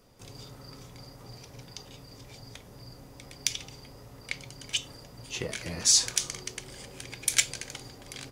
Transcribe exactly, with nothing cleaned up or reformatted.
Jackass.